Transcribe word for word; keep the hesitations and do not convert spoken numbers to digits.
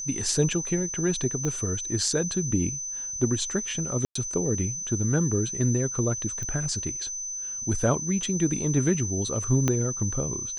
The essential characteristic of the first is said to be the restriction of its authority to the members in their collective capacities, without reaching to the individuals of whom they are composed.